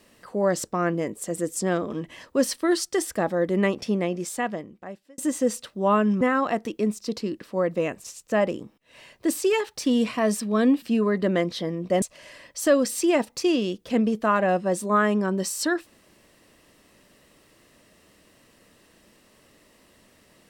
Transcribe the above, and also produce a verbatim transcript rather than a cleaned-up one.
correspondence, as it's known, was first discovered in nineteen ninety-seven by physicist Juan, now at the Institute for Advanced Study. The C F T has one fewer dimension than, so C F T can be thought of as lying on the surface